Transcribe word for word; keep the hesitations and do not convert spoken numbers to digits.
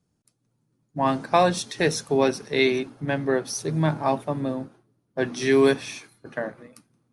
While in college, Tiske was a member of Sigma Alpha Mu, a Jewish fraternity.